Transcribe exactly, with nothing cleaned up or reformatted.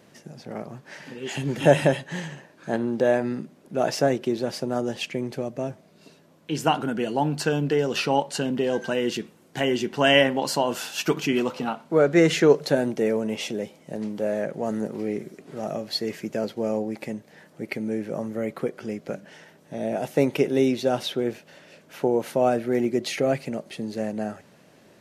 So that's the right one. And, uh, and um, like I say, gives us another string to our bow. Is that going to be a long-term deal, a short-term deal, play as you pay as you play, and what sort of structure are you looking at? Well, it'll be a short-term deal initially, and uh, one that we, like, obviously if he does well, we can we can move it on very quickly. But uh, I think it leaves us with four or five really good striking options there now.